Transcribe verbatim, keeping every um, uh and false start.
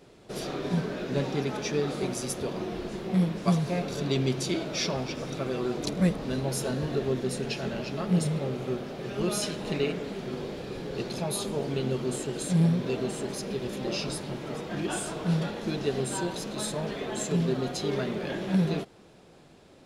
L'intellectuel existera. Mmh. Par mmh. contre, les métiers changent à travers le temps. Oui. Maintenant, c'est à nous de relever ce challenge-là. Mmh. Est-ce qu'on veut recycler et transformer nos ressources mmh. en des ressources qui réfléchissent encore plus mmh. que des ressources qui sont sur mmh. des métiers manuels. Mmh.